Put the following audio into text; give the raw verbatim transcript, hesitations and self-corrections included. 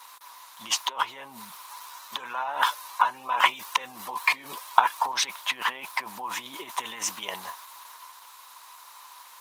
L'historienne de l'art Anne-Marie ten Bokum a conjecturé que Bovie était lesbienne.